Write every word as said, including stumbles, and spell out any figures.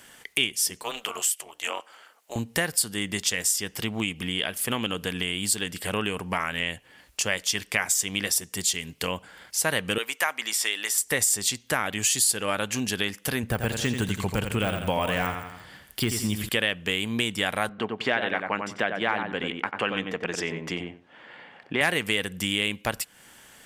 e, secondo lo studio, un terzo dei decessi attribuibili al fenomeno delle isole di Carole urbane, cioè circa seimilasettecento, sarebbero evitabili se le stesse città riuscissero a raggiungere il trenta per cento di copertura arborea, che significherebbe in media raddoppiare la quantità di alberi attualmente presenti. Le aree verdi e in particolare